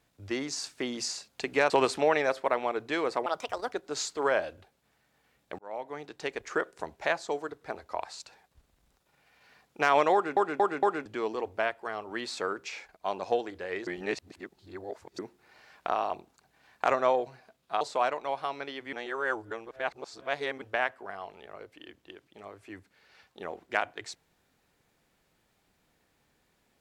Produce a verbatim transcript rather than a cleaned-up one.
these feasts together. So this morning, that's what I want to do, is I want to take a look at this thread. And we're all going to take a trip from Passover to Pentecost. Now, in order, order, order, order to do a little background research on the holy days, um, I don't know. Also, I don't know how many of you in your area are going to fast. If I have a background, you know, if you, if, you know, if you've, you know, got. Ex-